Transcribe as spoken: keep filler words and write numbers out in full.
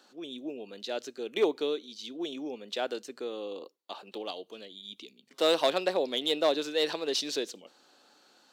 问一问我们家这个六哥，以及问一问我们家的这个啊很多啦，我不能一一点名。好像待会我没念到，就是哎、欸、他们的薪水怎么了？